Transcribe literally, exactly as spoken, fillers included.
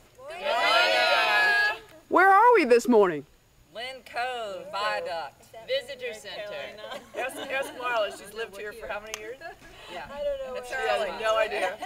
Where are we this morning? Lynn Cove Viaduct Visitor Center. Ask, ask Marla. She's lived here for how many years? Yeah. I don't know. It's really no idea.